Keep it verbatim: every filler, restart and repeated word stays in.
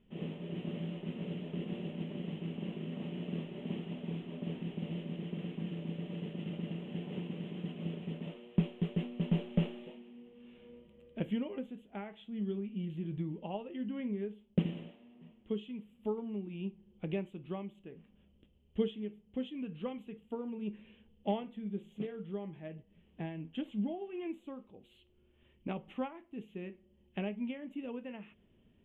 If you notice, it's actually really easy to do. All that you're doing is pushing firmly against the drumstick, pushing it, pushing the drumstick firmly onto the snare drum head, and just rolling in circles. Now practice it, and I can guarantee that within a